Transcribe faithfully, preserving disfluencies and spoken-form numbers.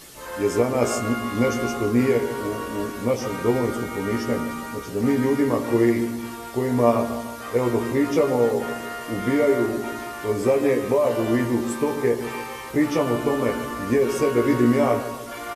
je za nas nešto što nije u, u našem domovinskom pomišljanju. Znači da mi ljudima koji, kojima, evo dok pričamo, ubijaju zadnje blago u vidu stoke, pričamo o tome gdje sebe vidim ja,